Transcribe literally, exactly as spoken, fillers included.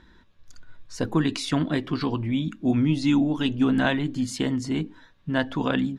Sa collection est aujourd'hui au Museo Regionale di Scienze Naturali